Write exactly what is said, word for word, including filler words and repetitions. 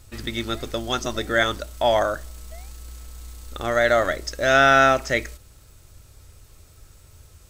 to begin with, but the ones on the ground are. Alright, alright. Uh, I'll take